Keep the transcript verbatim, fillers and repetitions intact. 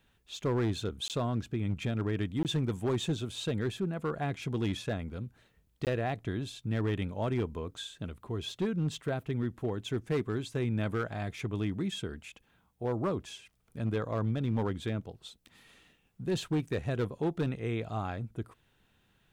Stories of songs being generated using the voices of singers who never actually sang them, dead actors narrating audiobooks, and of course students drafting reports or papers they never actually researched or wrote. And there are many more examples. This week, the head of OpenAI, the